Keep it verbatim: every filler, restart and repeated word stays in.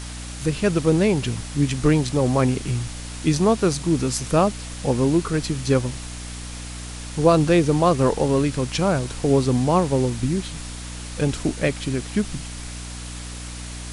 The head of an angel, which brings no money in, is not as good as that of a lucrative devil. One day the mother of a little child, who was a marvel of beauty, and who acted a Cupid,